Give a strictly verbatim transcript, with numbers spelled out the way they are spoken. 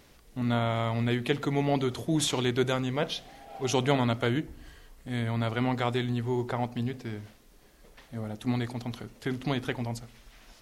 On a, on a eu quelques moments de trou sur les deux derniers matchs. Aujourd'hui, on n'en a pas eu. Et on a vraiment gardé le niveau quarante minutes. Et, et voilà, tout le monde est content de, tout le monde est très content de ça.